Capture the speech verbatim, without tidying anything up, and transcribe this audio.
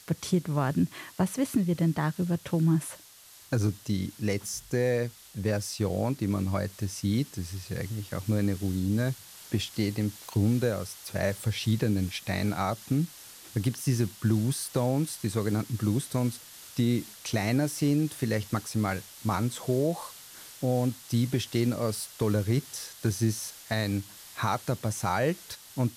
transportiert worden. Was wissen wir denn darüber, Thomas? Also die letzte Version, die man heute sieht, das ist ja eigentlich auch nur eine Ruine, besteht im Grunde aus zwei verschiedenen Steinarten. Da gibt es diese Bluestones, die sogenannten Bluestones, die kleiner sind, vielleicht maximal mannshoch, und die bestehen aus Dolerit. Das ist ein harter Basalt und